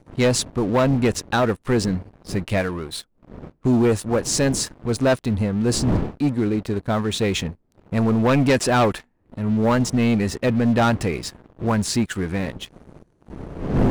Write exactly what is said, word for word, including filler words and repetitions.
"Yes, but one gets out of prison," said Caderousse, who, with what sense was left in him, listened eagerly to the conversation. "And when one gets out, and one's name is Edmond Dantès, one seeks revenge."